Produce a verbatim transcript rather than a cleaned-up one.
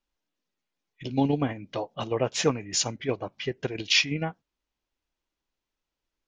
Il monumento all'Orazione di San Pio da Pietrelcina